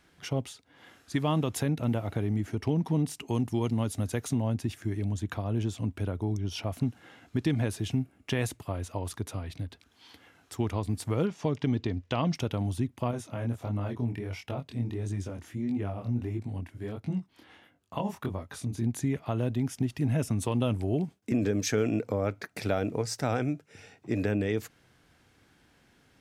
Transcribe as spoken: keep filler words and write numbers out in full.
Workshops. Sie waren Dozent an der Akademie für Tonkunst und wurden neunzehnhundertsechsundneunzig für ihr musikalisches und pädagogisches Schaffen mit dem Hessischen Jazzpreis ausgezeichnet. zweitausendzwölf folgte mit dem Darmstädter Musikpreis eine Verneigung der Stadt, in der sie seit vielen Jahren leben und wirken. Aufgewachsen sind Sie allerdings nicht in Hessen, sondern wo? In dem schönen Ort Klein-Ostheim in der Nähe